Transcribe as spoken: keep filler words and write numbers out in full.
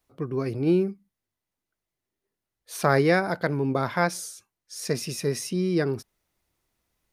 Kedua ini, saya akan membahas sesi-sesi yang